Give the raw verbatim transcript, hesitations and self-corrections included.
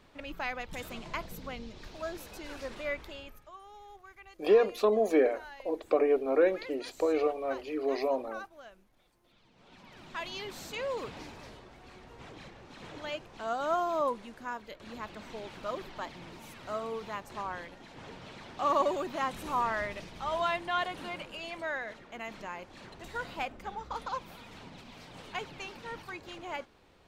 Enemy fire by pressing X when close to the barricades. Oh, we're gonna Wiem, co mówię. Odparł jednoręki i spojrzał na dziwożonę. How do you shoot? Like, oh, you have to, you have to hold both buttons. Oh, that's hard. Oh, that's hard. Oh, I'm not a good aimer. And I've died. Did her head come off? I think her freaking head